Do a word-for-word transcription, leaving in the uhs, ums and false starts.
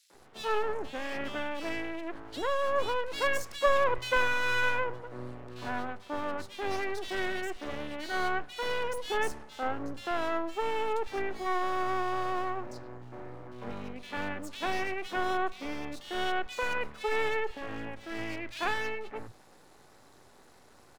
They believe no one can stop them. Powerful changes in our hands and the world we want. We can take our future back with every pain.